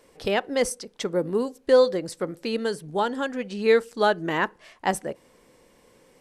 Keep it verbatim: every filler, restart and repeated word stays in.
Camp Mystic to remove buildings from FEMA's one hundred year flood map as the